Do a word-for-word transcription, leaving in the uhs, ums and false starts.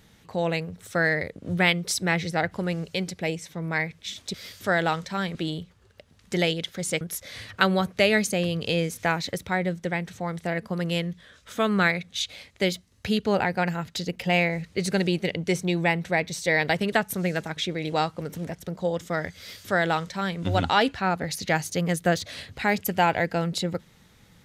calling for rent measures that are coming into place from March to, for a long time be delayed for six months. And what they are saying is that as part of the rent reforms that are coming in from March, there's people are going to have to declare, it's going to be the, this new rent register. And I think that's something that's actually really welcome and something that's been called for for a long time. But mm-hmm. what I P A V are suggesting is that parts of that are going to